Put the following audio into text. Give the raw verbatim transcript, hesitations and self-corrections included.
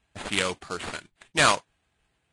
S E O person. Now,